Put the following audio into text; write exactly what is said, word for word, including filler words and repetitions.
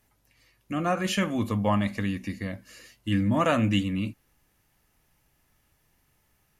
Non ha ricevuto buone critiche, il Morandini